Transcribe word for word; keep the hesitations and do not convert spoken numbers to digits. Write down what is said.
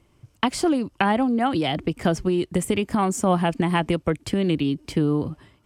Actually, I don't know yet because we the city council has not had the opportunity to